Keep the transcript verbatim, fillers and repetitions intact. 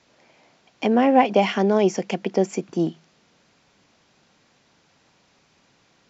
am I right that Hanoi is a capital city